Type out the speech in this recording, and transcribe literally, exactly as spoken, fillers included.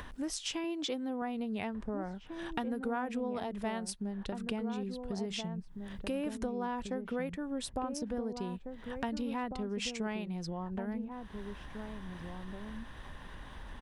This change in the reigning emperor and the gradual advancement of Genji's position gave the latter greater responsibility, and he had to restrain his wandering.